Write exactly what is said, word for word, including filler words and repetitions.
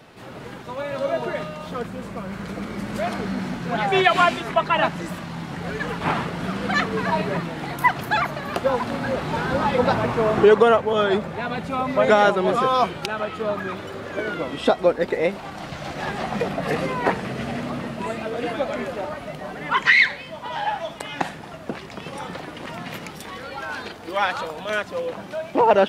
Me, I want this bacana. You're going up, boy. Guys, I'm going to shotgun, aka. Watch out, watch out.